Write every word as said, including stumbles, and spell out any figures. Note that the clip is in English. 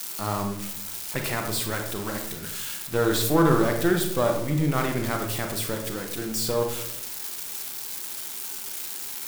um, a campus rec director. There's four directors, but we do not even have a campus rec director. And so